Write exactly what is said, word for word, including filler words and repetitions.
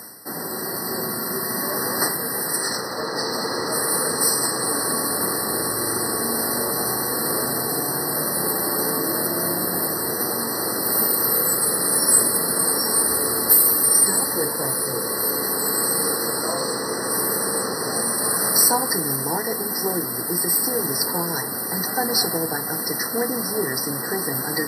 Assaulting a MARTA employee is a serious crime and punishable by up to twenty years in prison under